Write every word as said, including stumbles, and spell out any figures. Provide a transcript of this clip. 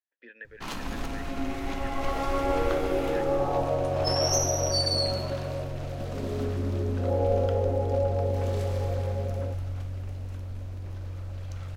birine böyle